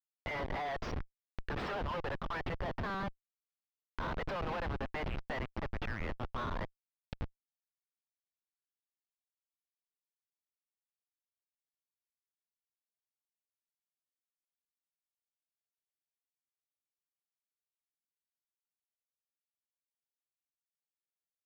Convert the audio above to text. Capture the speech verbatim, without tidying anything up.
And as I'm still over the crunch at that time, um, it's on whatever the veggie setting temperature is of mine.